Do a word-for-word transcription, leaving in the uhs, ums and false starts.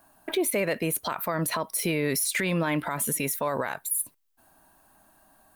Would you say that these platforms help to streamline processes for reps?